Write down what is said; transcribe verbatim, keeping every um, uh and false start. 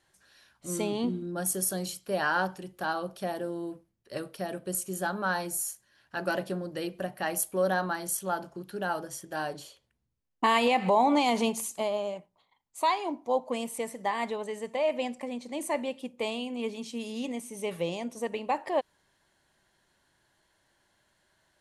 um- Sim. umas sessões de teatro e tal. Eu quero, eu quero pesquisar mais, agora que eu mudei pra cá, explorar mais esse lado cultural da cidade. Aí é bom, né, a gente é, sair um pouco, conhecer a cidade, ou às vezes até eventos que a gente nem sabia que tem, e a gente ir nesses eventos é bem bacana.